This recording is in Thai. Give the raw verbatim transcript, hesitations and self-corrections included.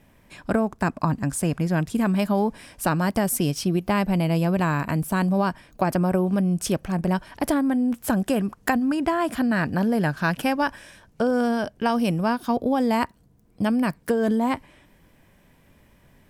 โรคตับอ่อนอักเสบในส่วนที่ทำให้เขาสามารถจะเสียชีวิตได้ภายในระยะเวลาอันสั้นเพราะว่ากว่าจะมารู้มันเฉียบพลันไปแล้วอาจารย์มันสังเกตกันไม่ได้ขนาดนั้นเลยเหรอคะแค่ว่าเออเราเห็นว่าเขาอ้วนและน้ำหนักเกินและ